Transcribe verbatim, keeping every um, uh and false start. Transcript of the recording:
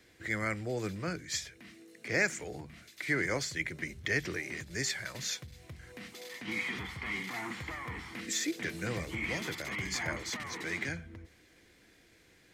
Looking around more than most. Careful, curiosity can be deadly in this house. You should have stayed downstairs. You seem to know a lot about this house, Miss Baker.